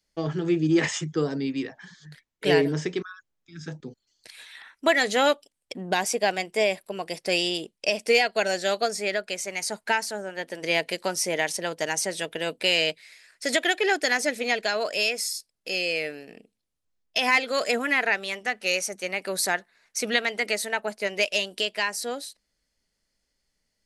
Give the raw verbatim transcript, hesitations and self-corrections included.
no, no viviría así toda mi vida. Eh, Claro. no sé qué más piensas tú. Bueno, yo básicamente es como que estoy, estoy de acuerdo. Yo considero que es en esos casos donde tendría que considerarse la eutanasia. Yo creo que, o sea, yo creo que la eutanasia al fin y al cabo es, eh, es algo, es una herramienta que se tiene que usar. Simplemente que es una cuestión de en qué casos